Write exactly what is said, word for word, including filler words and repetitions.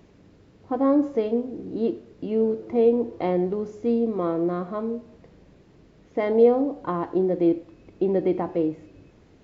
Pritam Singh Ip Yiu Tung and Lucy Ratnammah Samuel are in the in the database